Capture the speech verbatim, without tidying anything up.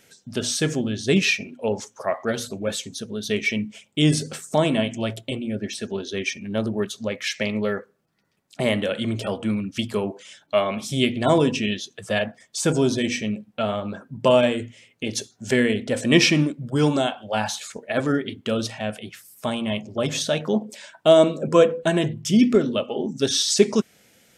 the civilization of progress, the Western civilization, is finite like any other civilization. In other words, like Spengler and uh, Ibn Khaldun, Vico, um, he acknowledges that civilization, um, by its very definition, will not last forever. It does have a finite life cycle. Um, but on a deeper level, the cyclical